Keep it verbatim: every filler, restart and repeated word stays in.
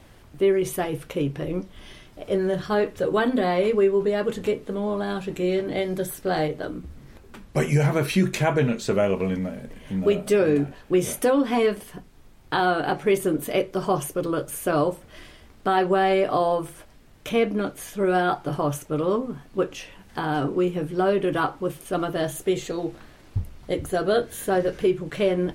very safekeeping, in the hope that one day we will be able to get them all out again and display them. But you have a few cabinets available in there. In we do. We yeah. still have uh, a presence at the hospital itself by way of cabinets throughout the hospital, which uh, we have loaded up with some of our special exhibits so that people can